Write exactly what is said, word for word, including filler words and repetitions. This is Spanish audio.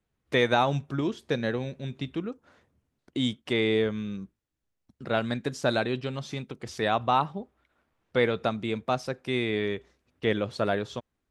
te da un plus tener un, un título y que mm, realmente el salario yo no siento que sea bajo, pero también pasa que, que los salarios son